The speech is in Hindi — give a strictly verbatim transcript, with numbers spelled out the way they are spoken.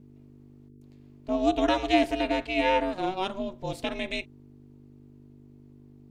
तो वो थोड़ा मुझे ऐसा लगा कि यार, और वो पोस्टर में भी